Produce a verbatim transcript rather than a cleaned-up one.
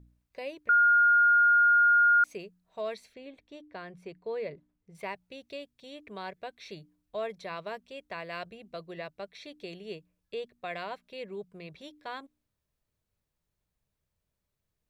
कई से हॉर्सफील्ड की कांस्य कोयल, ज़ैप्पी के कीटमार पक्षी और जावा के तालाबी बगुला पक्षी के लिए एक पड़ाव के रूप में भी काम